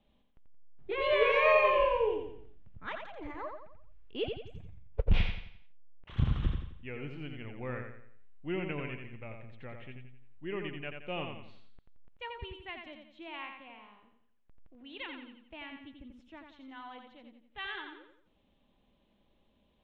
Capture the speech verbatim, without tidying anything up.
Yay! I can help. Oops. Yo, this isn't gonna work. We don't know anything about construction. We don't even have thumbs. Don't be such a jackass. We don't need fancy construction knowledge and thumbs.